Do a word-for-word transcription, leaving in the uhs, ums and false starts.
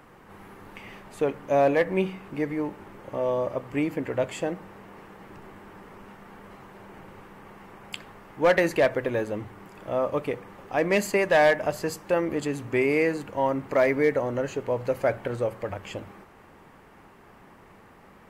So uh, let me give you uh, a brief introduction. What is capitalism? Uh, okay, I may say that a system which is based on private ownership of the factors of production.